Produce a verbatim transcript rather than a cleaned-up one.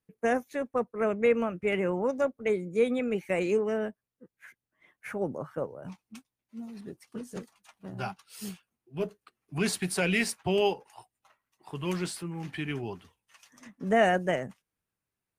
по проблемам перевода произведения Михаила Шолохова. Да. Вот вы специалист по художественному переводу. Да, да.